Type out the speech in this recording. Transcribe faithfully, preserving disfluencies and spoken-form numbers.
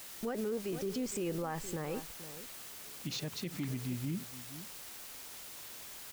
What movie did you see last night? دیشب چه فیلمی دیدی؟